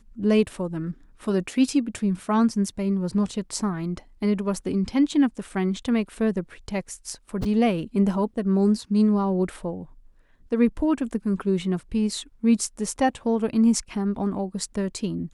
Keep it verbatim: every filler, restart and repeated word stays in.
late for them, for the treaty between France and Spain was not yet signed, and it was the intention of the French to make further pretexts for delay in the hope that Mons meanwhile would fall. The report of the conclusion of peace reached the stadtholder in his camp on August thirteenth,